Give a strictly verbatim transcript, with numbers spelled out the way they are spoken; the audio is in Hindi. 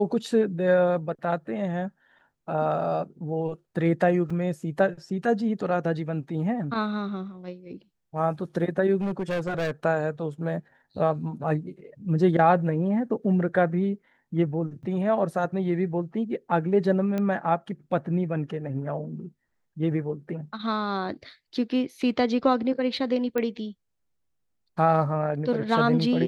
वो कुछ बताते हैं आ, वो त्रेता युग में सीता सीता जी ही तो राधा जी बनती हैं। हाँ हाँ हाँ हाँ वही वही। हाँ, तो त्रेता युग में कुछ ऐसा रहता है, तो उसमें आ, मुझे याद नहीं है, तो उम्र का भी ये बोलती हैं, और साथ में ये भी बोलती हैं कि अगले जन्म में मैं आपकी पत्नी बन के नहीं आऊंगी, ये भी बोलती हैं। हाँ, क्योंकि सीता जी को अग्नि परीक्षा देनी पड़ी थी, हाँ हाँ, अग्नि तो परीक्षा राम देनी जी पड़ी